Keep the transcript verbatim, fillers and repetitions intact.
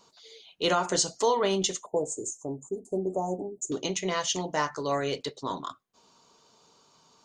It offers a full range of courses from pre-kindergarten to international baccalaureate diploma.